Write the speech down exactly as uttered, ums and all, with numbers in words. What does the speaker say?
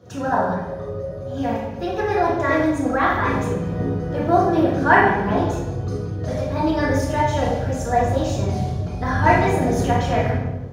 Whoa. Here, think of it like diamonds and graphite. They're both made of carbon, right? But depending on the structure of the crystallization, the hardness and the structure